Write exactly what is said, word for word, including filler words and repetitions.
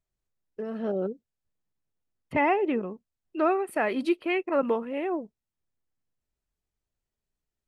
Aham. Sério? Nossa, e de que que ela morreu?